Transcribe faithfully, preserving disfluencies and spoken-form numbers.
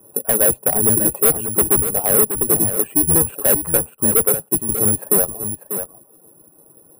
erreichte eine militärische Verbundenheit unter den verschiedenen Streitkräften der westlichen Hemisphären.